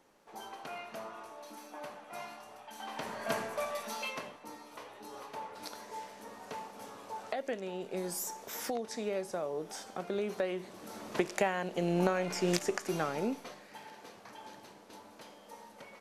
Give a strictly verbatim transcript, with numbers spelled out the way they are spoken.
Ebony is forty years old. I believe they began in nineteen sixty-nine.